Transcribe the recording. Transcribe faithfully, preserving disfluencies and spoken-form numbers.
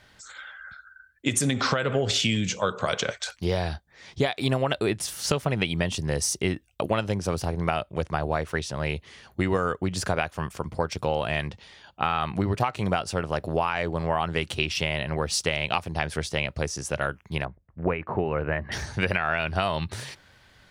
It's an incredible, huge art project. Yeah. Yeah. You know, one, it's so funny that you mentioned this. It, one of the things I was talking about with my wife recently, we were, we just got back from, from Portugal, and um, we were talking about sort of like why when we're on vacation and we're staying, oftentimes we're staying at places that are, you know, way cooler than, than our own home.